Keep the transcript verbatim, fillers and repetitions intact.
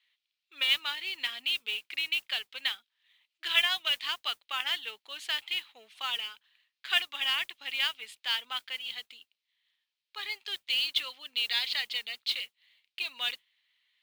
મેં મારી નાની બેકરીની કલ્પના ઘણા બધા પગપાળા લોકો સાથે હૂંફાળા ખળભળાટ ભર્યા વિસ્તારમાં કરી હતી, પરંતુ તે જોવું નિરાશાજનક છે કે મળ